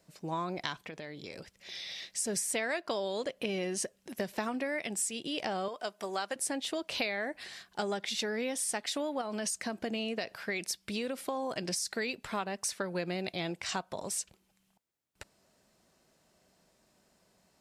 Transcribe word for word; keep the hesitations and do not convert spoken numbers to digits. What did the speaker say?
long after their youth. So Sarah Gold is the founder and C E O of Beloved Sensual Care, a luxurious sexual wellness company that creates beautiful and discreet products for women and couples.